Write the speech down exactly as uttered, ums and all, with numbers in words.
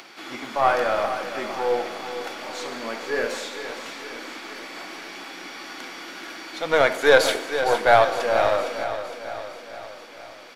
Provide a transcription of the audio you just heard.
You can buy a, a big bowl of something like this. Something like this for about uh,